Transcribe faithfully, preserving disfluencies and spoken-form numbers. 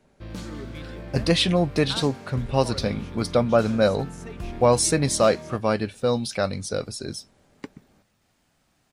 Additional digital compositing was done by the mill, while CineSight provided film scanning services.